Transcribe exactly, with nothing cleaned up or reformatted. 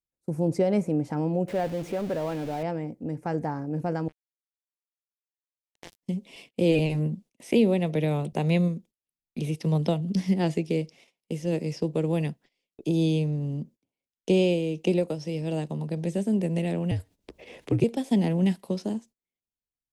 sus funciones y me llamó mucho la atención, pero bueno, todavía me, me falta, me falta mucho. Eh, sí, bueno, pero también hiciste un montón, así que eso es súper bueno. Y mm, qué, qué loco, sí, es verdad, como que empezás a entender algunas, ¿por qué pasan algunas cosas